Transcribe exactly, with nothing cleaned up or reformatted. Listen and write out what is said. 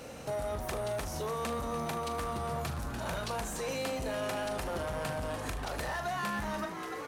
I'm a sinner, man. I'll never